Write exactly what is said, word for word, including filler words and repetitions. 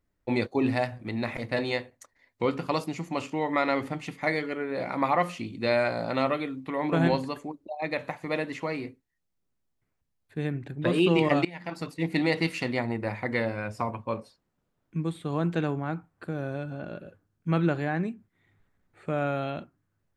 يقوم ياكلها من ناحيه تانية. فقلت خلاص نشوف مشروع، ما انا ما بفهمش في حاجه غير ما اعرفش ده. انا راجل طول عمري فهمت موظف، وقلت اجي ارتاح في بلدي شويه. فهمتك. فايه بص اللي هو يخليها خمسة وتسعين في المية تفشل؟ يعني ده حاجه صعبه خالص. بص هو انت لو معاك آه، مبلغ يعني،